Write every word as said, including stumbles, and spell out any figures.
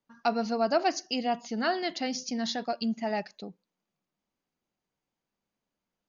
aby wyładować irracjonalne części naszego intelektu.